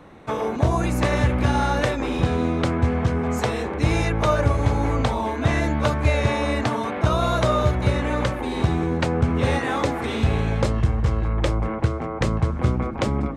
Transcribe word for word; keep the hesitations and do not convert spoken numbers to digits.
Muy cerca de mí, sentir por un momento que no todo tiene un fin, tiene un fin.